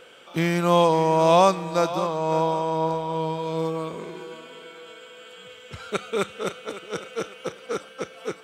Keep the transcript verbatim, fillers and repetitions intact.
اینو ندار